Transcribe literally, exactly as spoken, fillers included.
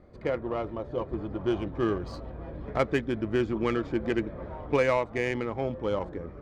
Categorize myself as a division purist. I think the division winner should get a playoff game and a home playoff game.